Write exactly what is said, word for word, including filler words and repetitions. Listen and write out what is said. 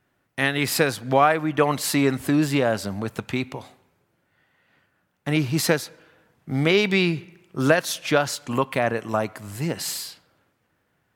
And he says, why we don't see enthusiasm with the people. And he, he says, maybe let's just look at it like this.